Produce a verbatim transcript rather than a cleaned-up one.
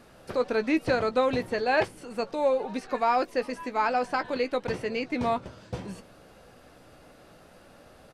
S to tradicijo rodovlice les, zato obiskovalce festivala vsako leto presenetimo